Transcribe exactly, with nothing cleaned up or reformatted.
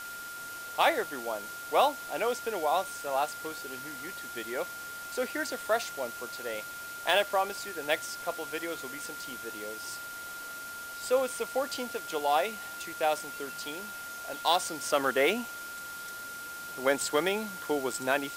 Hi everyone! Well, I know it's been a while since I last posted a new YouTube video, so here's a fresh one for today, and I promise you the next couple videos will be some tea videos. So it's the fourteenth of July two thousand thirteen, an awesome summer day. I went swimming, pool was ninety-five